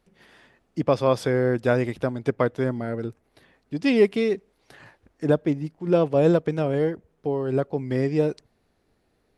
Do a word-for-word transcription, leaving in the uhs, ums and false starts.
y pasó a ser ya directamente parte de Marvel. Yo te diría que la película vale la pena ver por la comedia